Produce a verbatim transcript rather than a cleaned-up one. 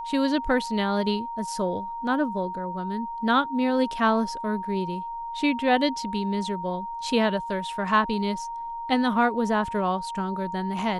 She was a personality, a soul, not a vulgar woman, not merely callous or greedy. She dreaded to be miserable. She had a thirst for happiness, and the heart was after all stronger than the head.